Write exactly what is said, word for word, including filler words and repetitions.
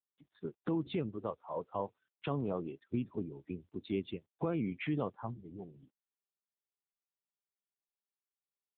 几次都见不到曹操，张辽也推脱有病不接见。关羽知道他们的用意，